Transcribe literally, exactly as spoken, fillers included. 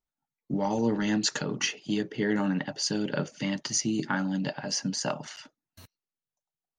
While a Rams coach, he appeared on an episode of "Fantasy Island" as himself.